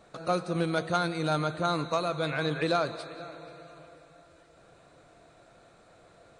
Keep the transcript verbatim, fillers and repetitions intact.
انتقلت من مكان إلى مكان طلبا عن العلاج،